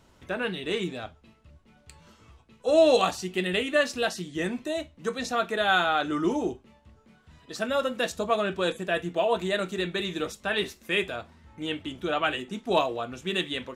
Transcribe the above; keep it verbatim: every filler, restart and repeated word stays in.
Están a Nereida. ¡Oh! Así que Nereida es la siguiente. Yo pensaba que era Lulu. Les han dado tanta estopa con el poder Z de tipo agua que ya no quieren ver hidrostales Z. Ni en pintura. Vale, tipo agua. Nos viene bien porque